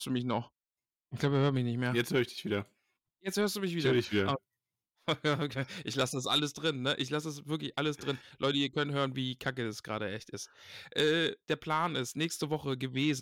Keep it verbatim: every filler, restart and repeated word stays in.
Hörst du mich noch? Ich glaube, er hört mich nicht mehr. Jetzt höre ich dich wieder. Jetzt hörst du mich wieder. Ich höre dich wieder. Okay. Ich lasse das alles drin, ne? Ich lasse das wirklich alles drin. Leute, ihr könnt hören, wie kacke das gerade echt ist. Äh, der Plan ist nächste Woche gewesen,